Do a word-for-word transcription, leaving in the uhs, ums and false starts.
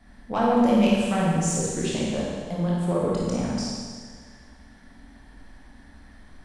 "Why won't they make friends?" said Grushenka, and went forward to dance.